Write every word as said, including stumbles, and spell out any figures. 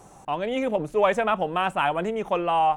อ๋องั้นนี่คือผมซวยใช่ไหมผมมาสายวันที่มีคนรอ